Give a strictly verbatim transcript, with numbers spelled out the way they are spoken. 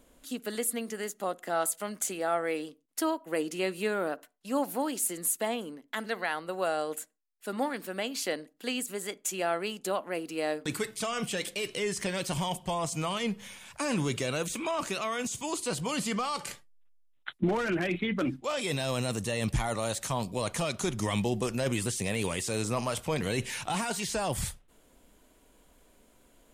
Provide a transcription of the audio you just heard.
Keep listening to this podcast from T R E, Talk Radio Europe, your voice in Spain and around the world. For more information, please visit T R E dot radio. A quick time check. It is coming out to half past nine, and we're going over to Mark at our own sports desk. Morning to you, Mark. Morning, how you keeping? Well, you know, another day in paradise. Can't, well, I can't, could grumble, but nobody's listening anyway, so there's not much point, really. Uh, how's yourself?